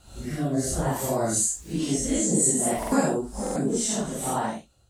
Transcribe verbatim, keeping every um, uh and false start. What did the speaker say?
e-commerce platforms, because businesses that grow grow with Shopify.